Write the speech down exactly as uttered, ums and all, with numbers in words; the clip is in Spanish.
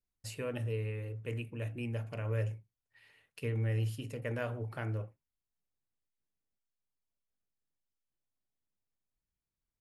de películas lindas para ver, que me dijiste que andabas buscando.